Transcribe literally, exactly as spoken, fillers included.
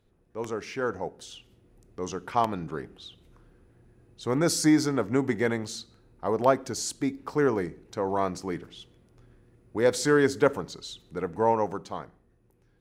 Those are shared hopes. Those are common dreams. So in this season of new beginnings, I would like to speak clearly to Iran's leaders. We have serious differences that have grown over time.